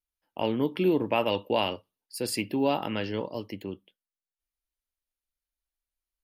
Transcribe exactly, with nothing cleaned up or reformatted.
el nucli urbà del qual se situa a major altitud.